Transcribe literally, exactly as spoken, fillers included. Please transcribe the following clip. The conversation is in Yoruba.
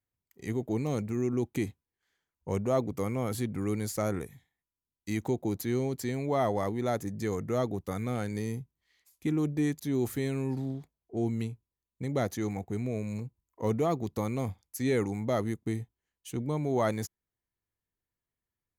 ìkookò náà dúró lókè, ọ̀dọ́ àgùntàn náà sì dúró nísàlẹ̀. Ìkookò tí ó ti ń wá àwáwí láti jẹ ọ̀dọ́ àgùntàn náà ní, kí ló dé tí o fi ń rú omi nígbà tí o mọ̀ pé mò ń mú? Ọ̀dọ́ àgùntàn náà tí ẹ̀rù ń bà wí pé, ṣùgbọ́n mo wà ní